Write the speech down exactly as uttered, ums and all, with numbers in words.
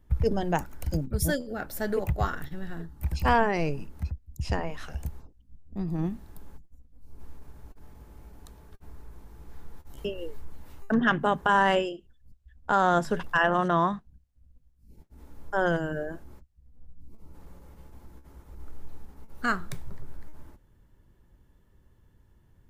คือมันแบบอืมรู้สึกแบบสะดวกกว่าใช่ไหมคะใช่ใช่ค่ะอือฮึโอเคคำถามต่อไปเอ่อสุดท้ายแล้วเนาะเอ่อค่ะ